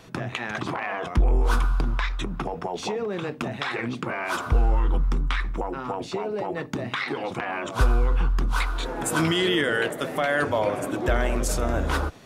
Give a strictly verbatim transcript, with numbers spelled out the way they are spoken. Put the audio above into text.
the hash bar. Chillin' at the hash bar. I'm chillin' at the hash bar. It's the meteor, it's the fireball, it's the dying sun.